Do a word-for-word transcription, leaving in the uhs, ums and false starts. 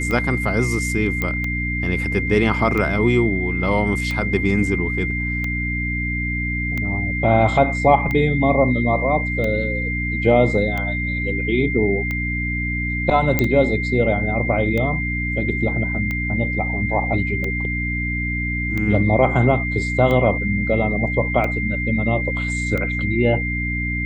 بس ده كان في عز الصيف بقى، يعني كانت الدنيا حر قوي واللي هو مفيش حد بينزل وكده. فأخذت صاحبي مرة من المرات في إجازة يعني للعيد، وكانت إجازة قصيرة يعني أربع أيام. فقلت له إحنا حن- حنطلع حنروح على الجنوب. امم لما راح هناك استغرب، إنه قال أنا ما توقعت إن في مناطق السعودية